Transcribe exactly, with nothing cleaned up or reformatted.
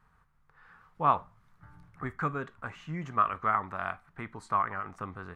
Well, we've covered a huge amount of ground there for people starting out in thumb position.